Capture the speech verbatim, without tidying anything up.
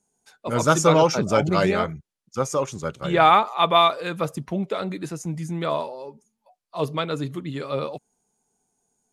Auf Das sagst du aber absehbare auch schon Zeit seit auch nicht drei mehr. Jahren. Sagst du auch schon seit drei Jahren. Ja, aber, äh, was die Punkte angeht, ist das in diesem Jahr aus meiner Sicht wirklich, äh, auf